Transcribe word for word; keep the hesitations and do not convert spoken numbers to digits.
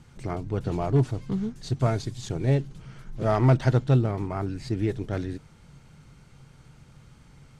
بوابة معروفة، سي با انستيتيسيونيل. عملت حتى طلة مع السيفيات نتاع